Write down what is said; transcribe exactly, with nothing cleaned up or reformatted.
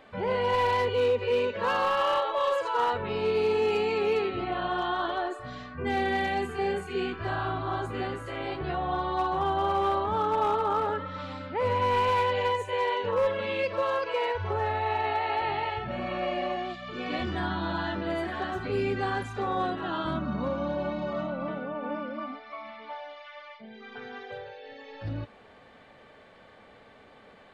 Edificamos familias, necesitamos del Señor. Él es el único que puede llenar nuestras vidas con amor.